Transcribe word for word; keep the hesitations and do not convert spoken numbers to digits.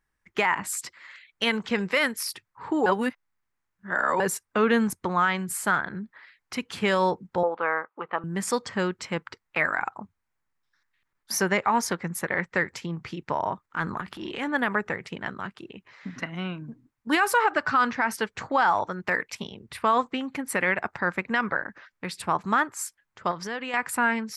guest and convinced Hugr was Odin's blind son to kill Balder with a mistletoe-tipped arrow. So they also consider thirteen people unlucky and the number thirteen unlucky. Dang. We also have the contrast of twelve and thirteen. twelve being considered a perfect number. There's twelve months, twelve zodiac signs,